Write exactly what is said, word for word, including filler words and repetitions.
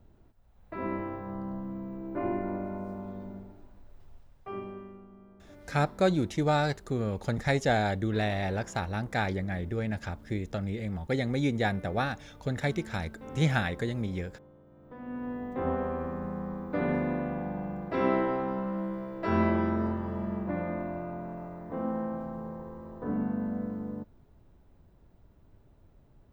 ครับก็อยู่ที่ว่าคนไข้จะดูแลรักษาร่างกายยังไงด้วยนะครับคือตอนนี้เองหมอก็ยังไม่ยืนยันแต่ว่าคนไข้ที่ขายที่หายก็ยังมีเยอะ